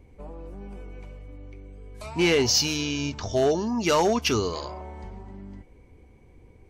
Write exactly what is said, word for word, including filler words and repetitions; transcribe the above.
念兮同游者，